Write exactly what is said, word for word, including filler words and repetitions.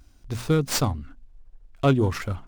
The third son, Alyosha.